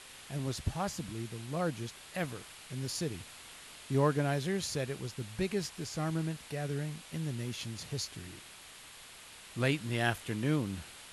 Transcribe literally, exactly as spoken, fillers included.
and was possibly the largest ever in the city. The organizers said it was the biggest disarmament gathering in the nation's history. Late in the afternoon,